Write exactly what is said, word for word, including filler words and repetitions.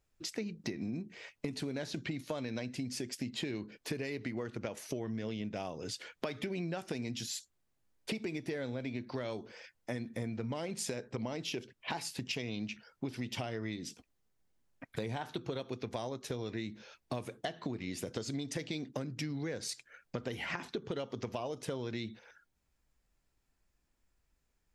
they didn't, into an S and P fund in nineteen sixty-two, today it'd be worth about four million dollars. By doing nothing and just keeping it there and letting it grow. And, and the mindset, the mind shift has to change with retirees. They have to put up with the volatility of equities. That doesn't mean taking undue risk, but they have to put up with the volatility